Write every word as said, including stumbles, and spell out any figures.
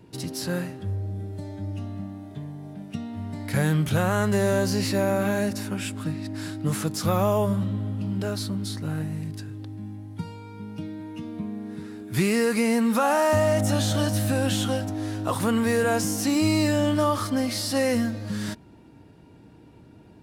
Die Zeit. Kein Plan, der Sicherheit verspricht, nur Vertrauen, das uns leitet. Wir gehen weiter Schritt für Schritt, auch wenn wir das Ziel noch nicht sehen.